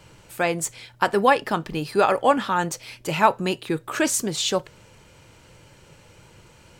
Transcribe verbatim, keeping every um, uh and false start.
friends at The White Company, who are on hand to help make your Christmas shopping